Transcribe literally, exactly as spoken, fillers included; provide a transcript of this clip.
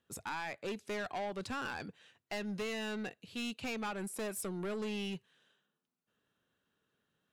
I ate there all the time. And then he came out and said some really